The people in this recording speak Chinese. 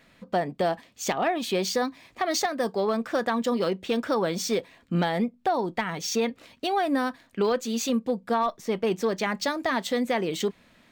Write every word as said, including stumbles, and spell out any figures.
本的小二学生，他们上的国文课当中有一篇课文是门斗大仙，因为呢逻辑性不高，所以被作家张大春在脸书